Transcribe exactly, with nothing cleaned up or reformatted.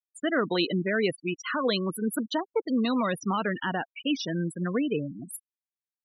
considerably in various retellings and subjected to numerous modern adaptations and readings.